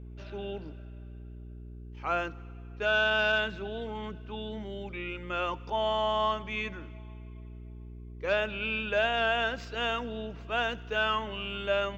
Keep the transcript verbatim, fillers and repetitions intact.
حتى زرتم المقابر كلا سوف تعلمون